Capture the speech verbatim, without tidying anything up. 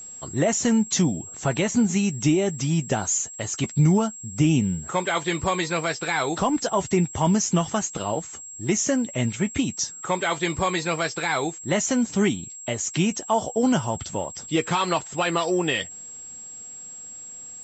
Lesson two. Vergessen Sie der, die, das. Es gibt nur den. Kommt auf den Pommes noch was drauf? Kommt auf den Pommes noch was drauf? Listen and repeat. Kommt auf den Pommes noch was drauf? Lesson three. Es geht auch ohne Hauptwort. Hier kam noch zweimal ohne.